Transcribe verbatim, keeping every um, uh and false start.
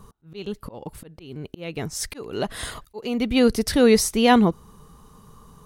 villkor och för din egen skull. Och Indie Beauty tror ju stenhårt